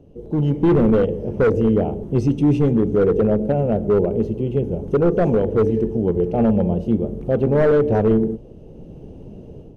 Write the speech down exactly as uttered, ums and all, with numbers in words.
ကူညီပေးတဲ့အဖွဲ့အစည်းရာ institution တွေပြောတယ်ကျွန်တော်ခဏခဏပြောပါ institution ဆိုတာကျွန်တော်တတ်မလို့အဖွဲ့အစည်းတစ်ခုပဲပဲတောင်းတော့မှမရှိပါဘူး။ဒါကျွန်တော်လည်းဒါတွေ